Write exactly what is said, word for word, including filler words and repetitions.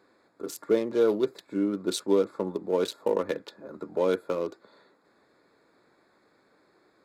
The stranger withdrew the sword from the boy's forehead, and the boy felt